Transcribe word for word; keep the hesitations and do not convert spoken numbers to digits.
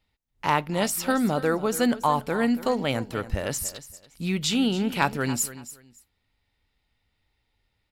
Agnes, her mother, was an author and philanthropist. Eugene, Catherine's